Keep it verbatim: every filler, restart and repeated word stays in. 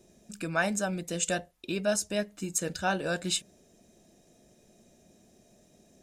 gemeinsam mit der Stadt Ebersberg die zentrale örtliche